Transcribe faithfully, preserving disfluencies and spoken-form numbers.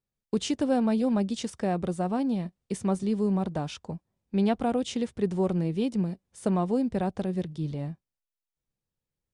Учитывая мое магическое образование и смазливую мордашку, меня пророчили в придворные ведьмы самого императора Вергилия.